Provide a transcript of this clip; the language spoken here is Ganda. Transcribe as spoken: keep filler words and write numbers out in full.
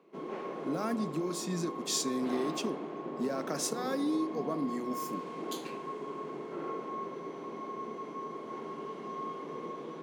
Langi gy'osiize ku kisenge ekyo ya kasaayi oba mmyufu?